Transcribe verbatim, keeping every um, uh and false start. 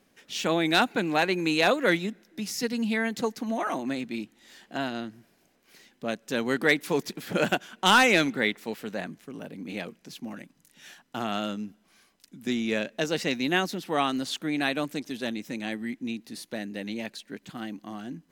showing up and letting me out, or you'd be sitting here until tomorrow, maybe. Uh, but uh, we're grateful. To, I am grateful for them for letting me out this morning. Um, the uh, as I say, the announcements were on the screen. I don't think there's anything I re- need to spend any extra time on.